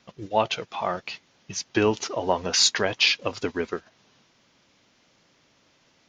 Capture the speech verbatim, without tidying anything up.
water park is built along a stretch of the river.